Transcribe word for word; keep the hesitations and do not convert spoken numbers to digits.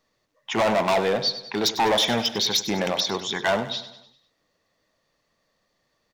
Joan Amades, que les poblacions que s'estimen els seus gegants